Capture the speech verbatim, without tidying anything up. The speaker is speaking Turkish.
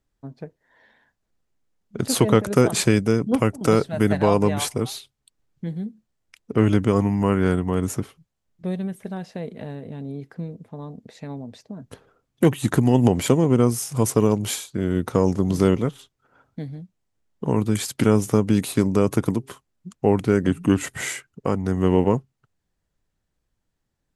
Çok, Evet, çok sokakta enteresan. şeyde parkta Nasılmış beni mesela bir anda? bağlamışlar. Hı hı. Öyle bir anım var yani maalesef. Böyle mesela şey e, yani yıkım falan bir şey olmamış değil mi? Yok, yıkım olmamış ama biraz hasar almış e, Hı kaldığımız hı. evler. Hı hı. Orada işte biraz daha bir iki yıl daha takılıp oraya Hı hı. gö- göçmüş annem ve babam.